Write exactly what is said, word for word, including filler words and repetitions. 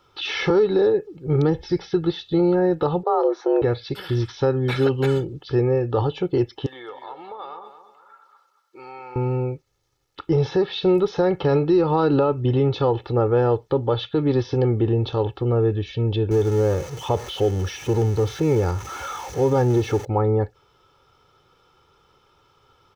Şöyle, Matrix'te dış dünyaya daha bağlısın. Gerçek fiziksel vücudun seni daha çok etkiliyor ama hmm, Inception'da sen kendi hala bilinçaltına veyahut da başka birisinin bilinçaltına ve düşüncelerine hapsolmuş durumdasın ya. O bence çok manyak.